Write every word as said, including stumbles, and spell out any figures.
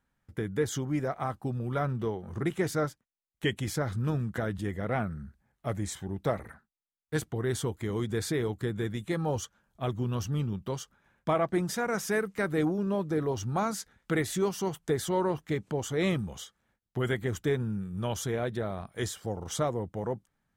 de su vida acumulando riquezas que quizás nunca llegarán a disfrutar. Es por eso que hoy deseo que dediquemos algunos minutos para pensar acerca de uno de los más preciosos tesoros que poseemos. Puede que usted no se haya esforzado por